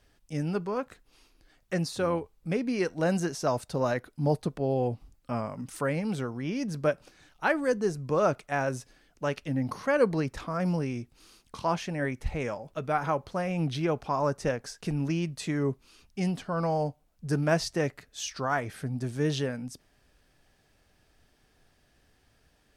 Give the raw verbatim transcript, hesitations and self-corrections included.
in the book. And so maybe it lends itself to like multiple um, frames or reads, but I read this book as like an incredibly timely cautionary tale about how playing geopolitics can lead to internal domestic strife and divisions.